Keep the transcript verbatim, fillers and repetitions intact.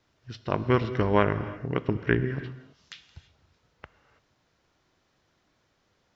И с тобой разговариваем. В этом привет.